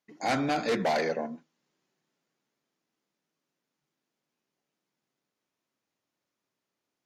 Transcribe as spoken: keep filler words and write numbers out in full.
Anna e Byron.